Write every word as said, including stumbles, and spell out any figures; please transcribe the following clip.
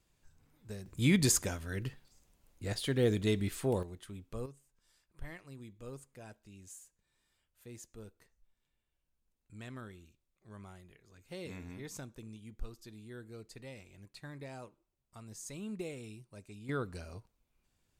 that you discovered yesterday or the day before, which we both, apparently we both got these Facebook memory reminders. Like, hey, mm-hmm. here's something that you posted a year ago today. And it turned out on the same day, like a year ago,